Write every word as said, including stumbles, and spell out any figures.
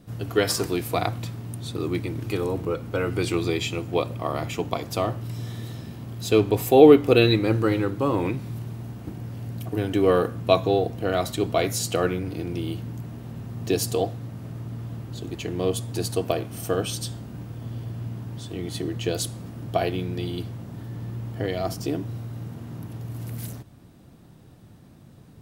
aggressively flapped so that we can get a little bit better visualization of what our actual bites are. So before we put any membrane or bone, we're going to do our buccal periosteal bites starting in the distal. So get your most distal bite first. So you can see we're just biting the periosteum.